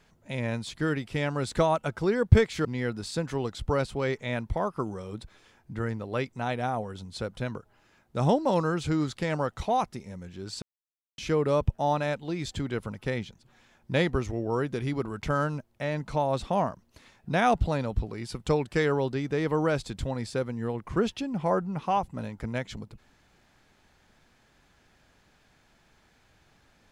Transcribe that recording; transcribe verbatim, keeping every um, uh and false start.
And security cameras caught a clear picture near the Central Expressway and Parker Roads during the late night hours in September. The homeowners whose camera caught the images showed up on at least two different occasions. Neighbors were worried that he would return and cause harm. Now Plano police have told K R L D they have arrested twenty-seven-year-old Christian Harden Hoffman in connection with the